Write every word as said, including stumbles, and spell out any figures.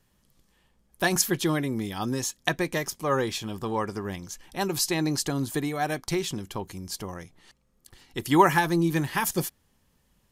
Thanks for joining me on this epic exploration of The Lord of the Rings, and of Standing Stone's video adaptation of Tolkien's story. If you are having even half the